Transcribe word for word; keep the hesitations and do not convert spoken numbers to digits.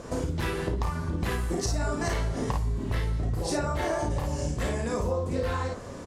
Jamming, jamming, and I hope you like